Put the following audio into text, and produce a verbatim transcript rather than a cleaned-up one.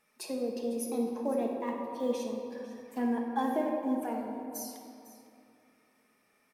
utilities and ported applications from other environments.